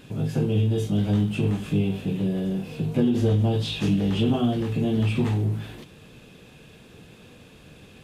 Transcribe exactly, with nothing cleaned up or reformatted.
أكثر من الناس ما غادي تشوفوا في في في التلفزيون ماتش في الجمعة اللي كنا نشوفوا